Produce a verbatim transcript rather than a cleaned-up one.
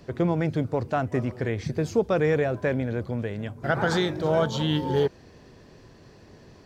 Perché è un momento importante di crescita. Il suo parere al termine del convegno? Rappresento oggi le